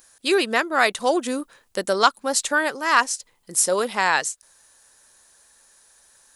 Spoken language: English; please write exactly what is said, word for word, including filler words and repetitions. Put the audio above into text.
You remember I told you that the luck must turn at last, and so it has.